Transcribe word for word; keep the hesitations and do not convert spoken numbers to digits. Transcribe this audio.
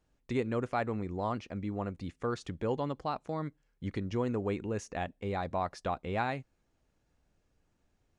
To get notified when we launch and be one of the first to build on the platform, you can join the waitlist at A I box dot A I.